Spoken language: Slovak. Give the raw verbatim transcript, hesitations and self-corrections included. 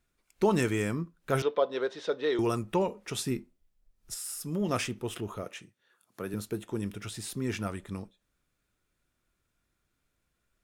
To neviem, každopádne veci sa dejú, len to, čo si smú naši poslucháči, a prejdem späť ku nim, to, čo si smieš navyknúť,